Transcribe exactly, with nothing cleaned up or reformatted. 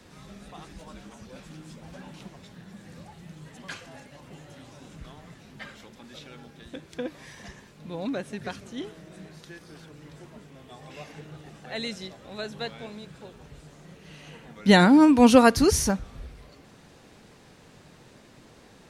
Je suis en train de déchirer mon cahier. Bon, bah c'est parti. Allez-y, on va se battre pour le micro. Bien, bonjour à tous.